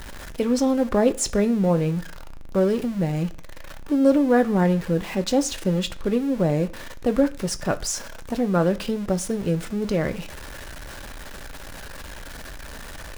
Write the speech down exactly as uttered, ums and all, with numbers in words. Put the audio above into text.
It was on a bright spring morning, early in May, when Little Red Riding Hood had just finished putting away the breakfast cups, that her mother came bustling in from the dairy.